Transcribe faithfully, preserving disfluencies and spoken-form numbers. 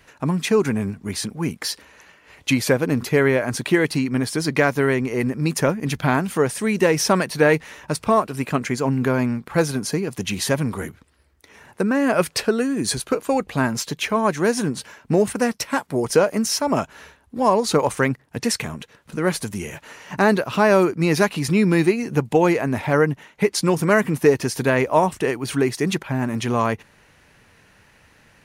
among children in recent weeks. G seven interior and security ministers are gathering in Mito in Japan for a three-day summit today as part of the country's ongoing presidency of the G seven group. The mayor of Toulouse has put forward plans to charge residents more for their tap water in summer, while also offering a discount for the rest of the year. And Hayao Miyazaki's new movie, The Boy and the Heron, hits North American theatres today after it was released in Japan in July.